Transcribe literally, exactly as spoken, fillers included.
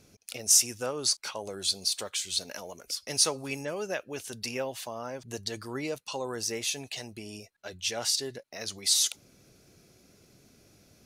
and see those colors and structures and elements. And so we know that with the D L five, the degree of polarization can be adjusted as we scroll